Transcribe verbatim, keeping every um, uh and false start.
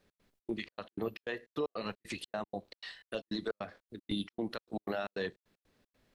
indicato in oggetto, ratifichiamo la delibera di giunta comunale